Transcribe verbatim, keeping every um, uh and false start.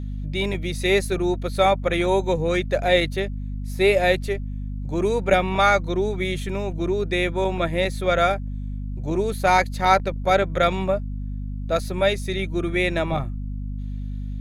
दिन विशेष रूपसँ प्रयोग होइत अछि से अछि गुरु ब्रह्मा गुरु विष्णु गुरुदेवो महेश्वरः गुरु साक्षात् परब्रह्म तस्मै श्री गुरवे नमः।